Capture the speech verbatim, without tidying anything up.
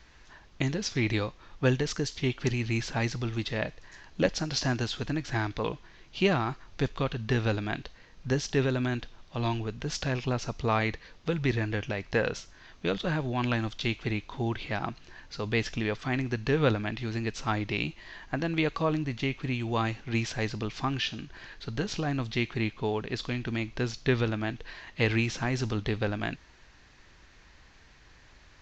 In this video, we'll discuss jQuery resizable widget. Let's understand this with an example. Here, we've got a div element. This div element, along with this style class applied, will be rendered like this. We also have one line of jQuery code here. So basically, we are finding the div element using its I D, and then we are calling the jQuery U I resizable function. So this line of jQuery code is going to make this div element a resizable div element.